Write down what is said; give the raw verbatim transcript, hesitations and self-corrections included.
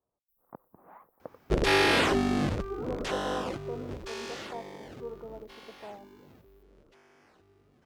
Говорит,